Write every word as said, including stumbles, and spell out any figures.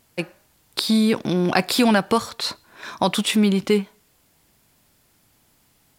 à qui on, à qui on apporte en toute humilité.